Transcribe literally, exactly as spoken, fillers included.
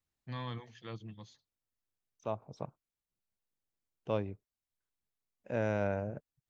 ما مالهمش لازمة أصلا. صح صح. طيب. آه